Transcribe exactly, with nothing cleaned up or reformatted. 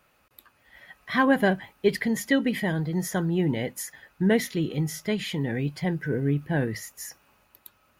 However, it can still be found in some units, mostly in stationary temporary posts.